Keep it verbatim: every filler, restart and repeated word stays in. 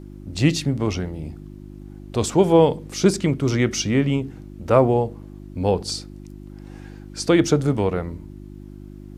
dziećmi Bożymi. To słowo wszystkim, którzy je przyjęli, dało moc. Stoję przed wyborem.